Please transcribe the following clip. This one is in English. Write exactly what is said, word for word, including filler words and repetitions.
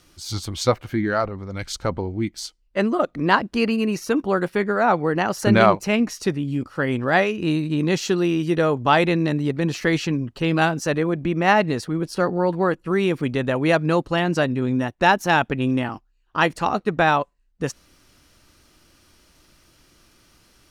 This is some stuff to figure out over the next couple of weeks. And look, not getting any simpler to figure out. We're now sending no. tanks to the Ukraine, right? Initially, you know, Biden and the administration came out and said it would be madness. We would start World War Three if we did that. We have no plans on doing that. That's happening now. I've talked about this.